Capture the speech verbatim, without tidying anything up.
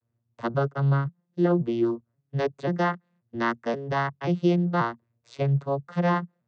ꯊꯕꯛ ꯑꯃ ꯂꯧꯕꯤꯌꯨ ꯅꯠꯇ꯭ꯔꯒ ꯅꯥꯀꯟꯗ ꯑꯍꯦꯟꯕ ꯁꯦꯟꯊꯣꯛ ꯈꯔ